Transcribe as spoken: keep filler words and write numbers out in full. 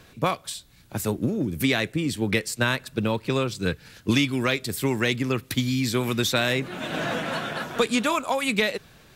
bucks. I thought, ooh, the V I Ps will get snacks, binoculars, the legal right to throw regular peas over the side. But you don't. All you get